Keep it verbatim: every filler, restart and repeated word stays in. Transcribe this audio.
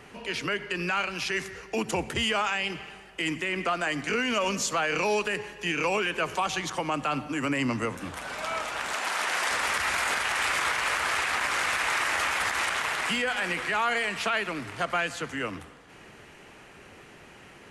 geschmückten Narrenschiff Utopia ein, in dem dann ein Grüner und zwei Rote die Rolle der Faschingskommandanten übernehmen würden. Hier eine klare Entscheidung herbeizuführen.